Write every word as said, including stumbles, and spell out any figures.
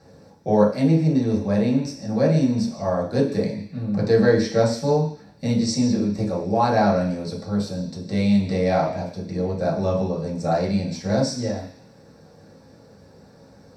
or anything to do with weddings. And weddings are a good thing, mm-hmm. but they're very stressful. And it just seems it would take a lot out on you as a person to day in, day out have to deal with that level of anxiety and stress. Yeah.